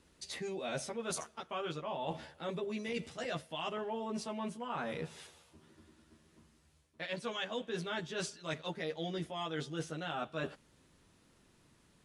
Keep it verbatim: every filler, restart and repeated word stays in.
to us. Some of us are not fathers at all, um, but we may play a father role in someone's life. And so my hope is not just like, okay, only fathers listen up, but